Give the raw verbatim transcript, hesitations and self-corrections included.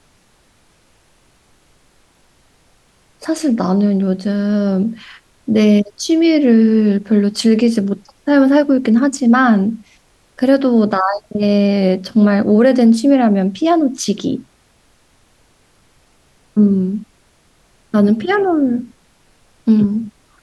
사실 나는 요즘 내 취미를 별로 즐기지 못한 삶을 살고 있긴 하지만, 그래도 나의 정말 오래된 취미라면 피아노 치기. 음, 나는 피아노를, 음,